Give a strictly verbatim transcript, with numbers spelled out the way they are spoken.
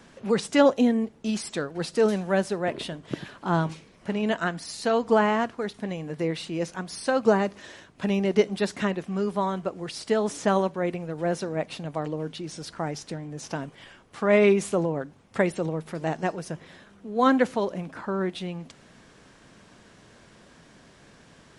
we're still in Easter. We're still in resurrection. Um, Penina, I'm so glad. Where's Penina? There she is. I'm so glad Penina didn't just kind of move on, but we're still celebrating the resurrection of our Lord Jesus Christ during this time. Praise the Lord. Praise the Lord for that. That was a wonderful, encouraging